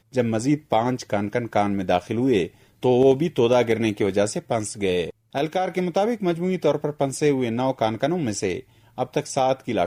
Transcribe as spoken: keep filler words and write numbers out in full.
जब मजीद पांच कानकन कान में दाखिल हुए तो वो भी तोदा गिरने की वजह से फंस गए। एहलकार के मुताबिक मजमूई तौर पर फंसे हुए नौ कानकनों में से अब तक सात की